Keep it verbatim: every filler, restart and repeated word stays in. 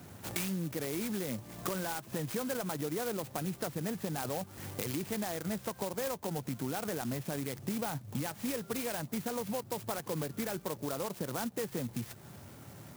Increíble. Con la abstención de la mayoría de los panistas en el Senado, eligen a Ernesto Cordero como titular de la mesa directiva. Y así el P R I garantiza los votos para convertir al procurador Cervantes en fiscal.